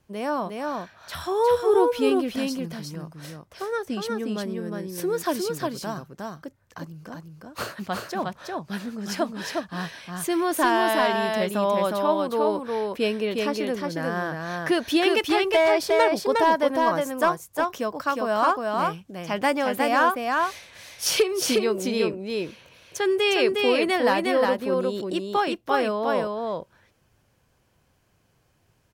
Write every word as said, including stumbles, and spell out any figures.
네요. 네요. 처음으로, 처음으로 비행기를, 비행기를 타시는군요. 태어나서 이십 년 만이면 스무 살이신가 보다. 끝 아닌가? 아닌가? 맞죠? 맞죠? 맞는 거죠? 맞는 거죠? 아, 아, 스무 살이 돼서, 돼서 처음으로, 처음으로 비행기를, 비행기를 타시는구나. 그 비행기, 그 비행기 탈 때 신발 벗고 타야 되는 거 아시죠? 꼭 기억하고요. 네. 네. 잘 다녀오세요. 잘 다녀오세요. 심진용님. 천디, 천디 보이는, 보이는 라디오로, 라디오로 보니, 보니 이뻐 이뻐요. 이뻐요.